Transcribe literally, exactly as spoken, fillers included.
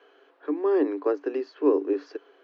Her mind constantly swirled with